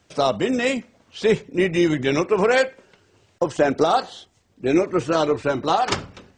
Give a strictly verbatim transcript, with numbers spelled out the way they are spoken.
Staat binnen, zich niet die de auto vooruit. Op zijn plaats. De auto staat op zijn plaats.